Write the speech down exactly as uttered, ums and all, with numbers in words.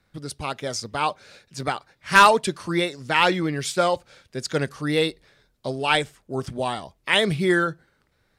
what this podcast is about. It's about how to create value in yourself that's going to create a life worthwhile. I am here